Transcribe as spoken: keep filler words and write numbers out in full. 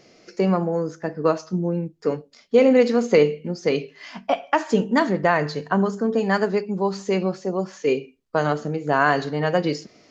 Tem uma música que eu gosto muito. E eu lembrei de você, não sei. É, assim, na verdade, a música não tem nada a ver com você, você, você, com a nossa amizade, nem nada disso.